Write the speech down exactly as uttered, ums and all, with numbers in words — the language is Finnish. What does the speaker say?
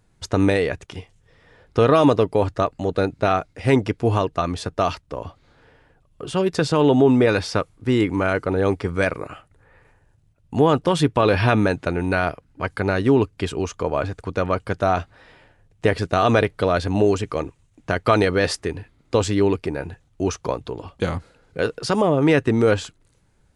meidätkin. Toi Raamatun kohta, muuten tämä henki puhaltaa missä tahtoo. Se on itse asiassa ollut mun mielessä viime aikana jonkin verran. Mua on tosi paljon hämmentänyt nämä, vaikka nämä julkkisuskovaiset, kuten vaikka tämä, tiedätkö, tämä amerikkalaisen muusikon, tämä Kanye Westin tosi julkinen uskoontulo. Ja. Samaa mä mietin myös